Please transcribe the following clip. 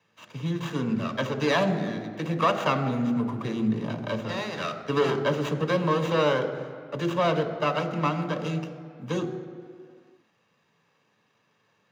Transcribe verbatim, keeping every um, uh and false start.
Hele tiden. Altså, det er en det kan godt sammenlignes med kokain, det her. Altså, Ja, ja. du ved, altså, så på den måde, så og det tror jeg, der der er rigtig mange, der ikke ved.